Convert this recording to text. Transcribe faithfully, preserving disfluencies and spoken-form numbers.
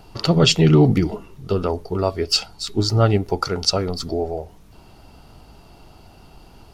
Żartować nie lubił, dodał kulawiec, z uznaniem pokręcając głową.